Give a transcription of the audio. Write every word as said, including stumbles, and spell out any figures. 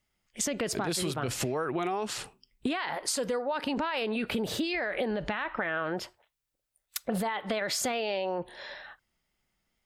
It's a good spot. And this was before it went off? Yeah. So they're walking by and you can hear in the background that they're saying,